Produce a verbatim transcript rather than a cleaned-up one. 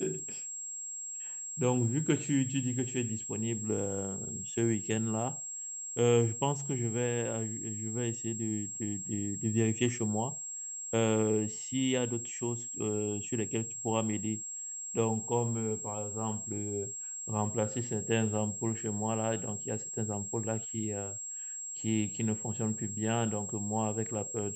Donc, vu que tu, tu dis que tu es disponible euh, ce week-end-là, euh, je pense que je vais, aj- je vais essayer de, de, de- de vérifier chez moi euh, s'il y a d'autres choses euh, sur lesquelles tu pourras m'aider. Donc, comme euh, par exemple, euh, remplacer certaines ampoules chez moi là. Donc, il y a certaines ampoules là qui, euh, qui, qui ne fonctionnent plus bien. Donc, moi, avec la peur